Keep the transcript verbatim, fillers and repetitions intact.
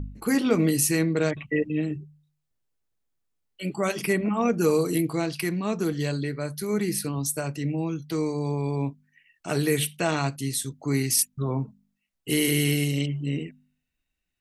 Quello mi sembra che in qualche modo, in qualche modo gli allevatori sono stati molto allertati su questo e